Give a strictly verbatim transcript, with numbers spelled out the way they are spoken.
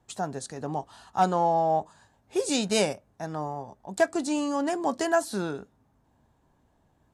したんですけれども、あのフィジーであのお客人をねもてなす